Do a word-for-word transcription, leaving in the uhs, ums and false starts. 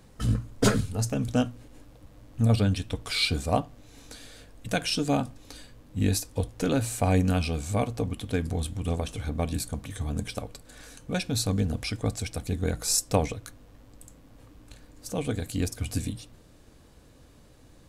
Następne narzędzie to krzywa. I ta krzywa jest o tyle fajna, że warto by tutaj było zbudować trochę bardziej skomplikowany kształt. Weźmy sobie na przykład coś takiego jak stożek. Stożek, jaki jest, każdy widzi.